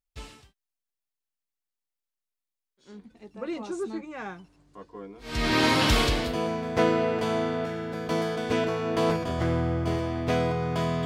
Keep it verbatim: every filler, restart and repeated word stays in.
Это Блин, опасно. Что за фигня? Спокойно.